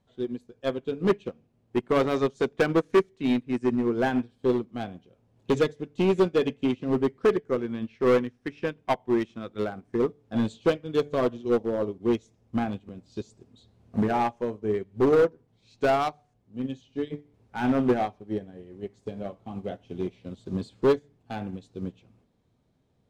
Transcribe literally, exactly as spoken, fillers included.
actually Mister Everton Mitchum, because as of September fifteenth, he's a new landfill manager. His expertise and dedication will be critical in ensuring efficient operation at the landfill and in strengthening the authority's overall waste management systems. On behalf of the board, staff, ministry, and on behalf of E N I A, we extend our congratulations to Miz Frith and Mister Mitchum.